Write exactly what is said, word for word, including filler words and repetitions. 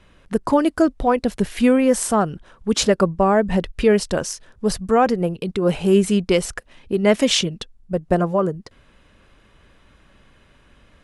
The conical point of the furious sun, which like a barb had pierced us, was broadening into a hazy disk, inefficient but benevolent.